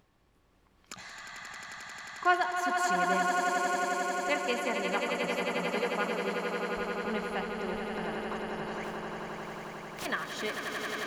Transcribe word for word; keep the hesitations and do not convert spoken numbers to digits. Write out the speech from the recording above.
Cosa succede? Perché si arriva a questo punto? Io parlo di un effetto eh, che nasce